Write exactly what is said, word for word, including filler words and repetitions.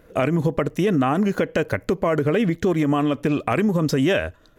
அறிமுகப்படுத்திய நான்கு கட்ட கட்டுப்பாடுகளை விக்டோரியா மாநிலத்தில் அறிமுகம் செய்ய